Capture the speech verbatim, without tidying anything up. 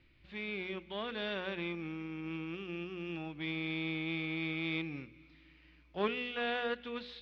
في ضلال مبين قل لا تسألون